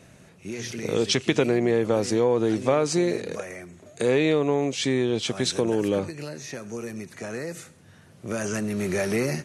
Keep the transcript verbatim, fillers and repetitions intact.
C'è invasi o dei vasi e io non ci recepisco nulla.